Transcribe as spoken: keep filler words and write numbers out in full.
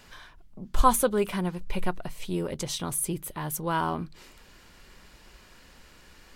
possibly kind of pick up a few additional seats as well.